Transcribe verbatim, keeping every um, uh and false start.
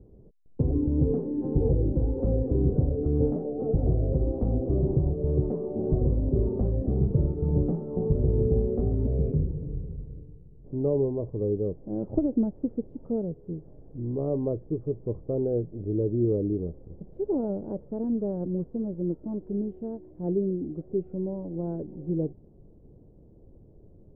نام ما خدایداد. خودت مصروف چی کار هستی؟ ما مصروف پختن جلبی و حلیم هستم. چرا اکثرا در موسم زمستان که میشه حلیم گفته شما و جلبی؟